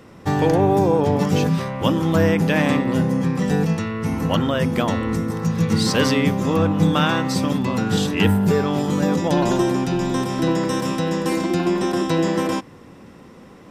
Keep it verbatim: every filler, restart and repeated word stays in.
Porch, one leg dangling, one leg gone. Says he wouldn't mind so much if it only won.